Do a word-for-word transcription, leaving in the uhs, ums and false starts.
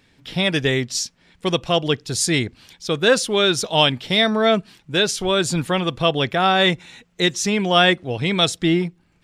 candidates for the public to see. So this was on camera. This was in front of the public eye. It seemed like, well, he must be